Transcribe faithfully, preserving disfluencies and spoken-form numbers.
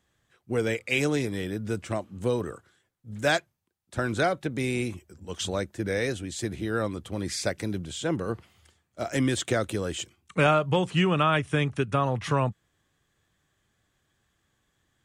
where they alienated the Trump voter. That turns out to be, it looks like today, as we sit here on the twenty-second of December, uh, a miscalculation. Uh, both you and I think that Donald Trump